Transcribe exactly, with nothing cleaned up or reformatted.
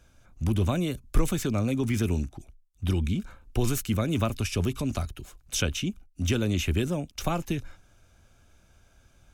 Budowanie profesjonalnego wizerunku. Drugi, pozyskiwanie wartościowych kontaktów. Trzeci, dzielenie się wiedzą. Czwarty,